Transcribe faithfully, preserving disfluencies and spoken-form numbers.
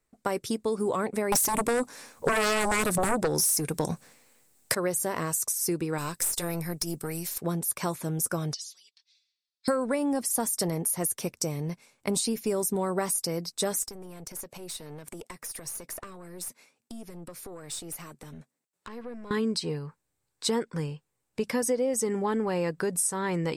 By people who aren't very suitable, or are a lot of nobles suitable? Carissa asks Subirax during her debrief once Keltham's gone to sleep. Her ring of sustenance has kicked in, and she feels more rested just in the anticipation of the extra six hours, even before she's had them. I remind you, gently, because it is in one way a good sign that